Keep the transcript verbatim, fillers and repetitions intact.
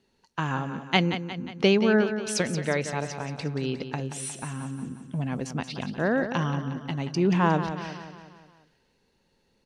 Um, and, and they were certainly very satisfying to read as um, when I was much younger. Um, and I do have